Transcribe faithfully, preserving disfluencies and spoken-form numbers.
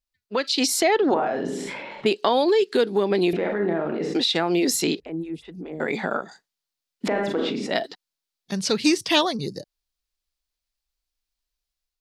what she said was, the only good woman you've ever known is Michelle Musey, and you should marry her. That's what she said. And so he's telling you that.